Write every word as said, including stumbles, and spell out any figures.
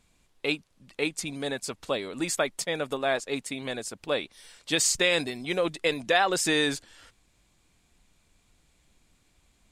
eight, eighteen minutes of play, or at least like ten of the last eighteen minutes of play, just standing. You know, and Dallas is